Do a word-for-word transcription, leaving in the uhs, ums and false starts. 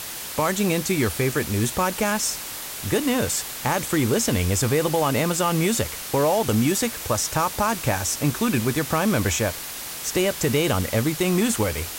Barging into your favorite news podcasts? Good news. Ad-free listening is available on Amazon Music for all the music plus top podcasts included with your Prime membership. Stay up to date on everything newsworthy